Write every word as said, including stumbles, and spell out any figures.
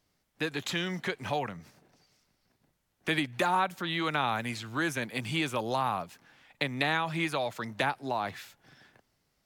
that the tomb couldn't hold him, that he died for you and I, and he's risen, and he is alive. And now he's offering that life